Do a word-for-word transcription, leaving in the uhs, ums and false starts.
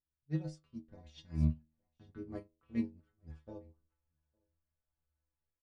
Let us keep our shame, and we may cling from the foe.